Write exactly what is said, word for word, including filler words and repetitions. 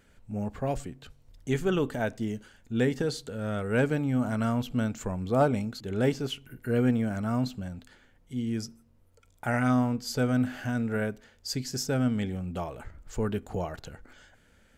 more profit. If we look at the latest uh, revenue announcement from Xilinx, the latest revenue announcement is around seven hundred sixty-seven million dollars for the quarter.